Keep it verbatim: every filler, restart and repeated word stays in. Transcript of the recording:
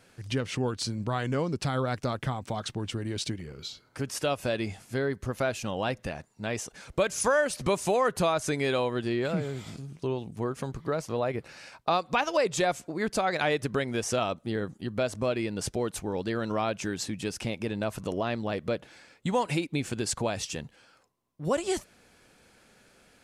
Jeff Schwartz and Brian Noe in the Tire Rack dot com Fox Sports Radio studios. Good stuff, Eddie. Very professional. Like that. Nice. But first, before tossing it over to you, a little word from Progressive. I like it. Uh, by the way, Jeff, we were talking, I had to bring this up, your your best buddy in the sports world, Aaron Rodgers, who just can't get enough of the limelight. But you won't hate me for this question. What do you